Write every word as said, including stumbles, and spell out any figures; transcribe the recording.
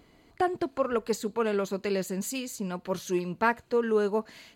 tanto por lo que suponen los hoteles en sí, sino por su impacto luego